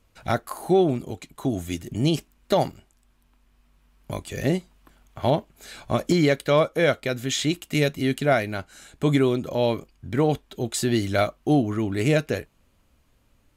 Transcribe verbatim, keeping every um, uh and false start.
Aktion och covid nitton. Okej. Okay. Ja. Ja, iaktta ökad försiktighet i Ukraina på grund av brott och civila oroligheter.